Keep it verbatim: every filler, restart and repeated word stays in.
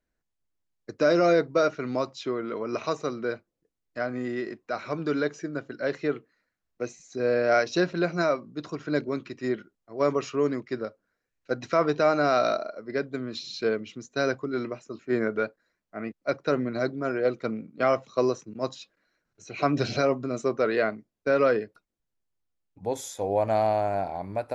انت ايه رأيك بقى في الماتش وال- واللي حصل ده؟ يعني انت الحمد لله كسبنا في الاخر. بس آه، شايف ان احنا بيدخل فينا جوان كتير، هو انا برشلوني وكده. فالدفاع بتاعنا بجد مش مش مستاهله كل اللي بيحصل فينا ده. يعني اكتر من هجمة الريال كان يعرف يخلص الماتش. بس الحمد لله ربنا ستر. يعني انت ايه رأيك؟ بص، هو انا عامه